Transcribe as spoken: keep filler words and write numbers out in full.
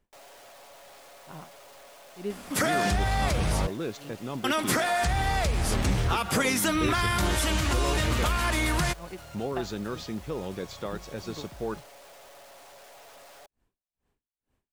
Uh, it is praise. Our list at number two. Praise. I praise the mountain moving body. More is a nursing pillow that starts as a support